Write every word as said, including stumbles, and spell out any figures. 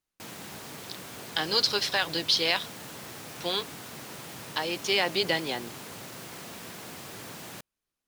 Un autre frère de Pierre, Pons, a été abbé d'Aniane.